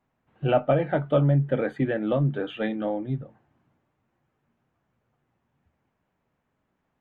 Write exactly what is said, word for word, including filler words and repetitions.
La pareja actualmente reside en Londres, Reino Unido.